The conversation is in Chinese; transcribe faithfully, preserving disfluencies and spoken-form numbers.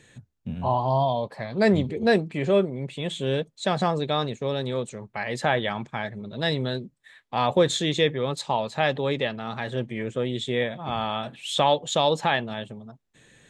嗯。哦，OK，那你比那你比如说你们平时像上次刚刚你说的，你有这种白菜、羊排什么的，那你们啊、会吃一些，比如说炒菜多一点呢，还是比如说一些啊、烧烧菜呢，还是什么呢？